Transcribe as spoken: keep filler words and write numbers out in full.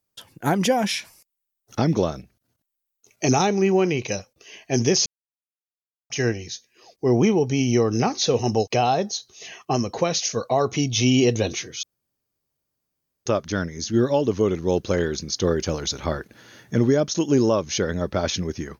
I'm Josh. I'm Glenn. And I'm Lee Wanika. And this is Journeys, where we will be your not-so-humble guides on the quest for R P G adventures. Top Journeys, we are all devoted role players and storytellers at heart, and we absolutely love sharing our passion with you.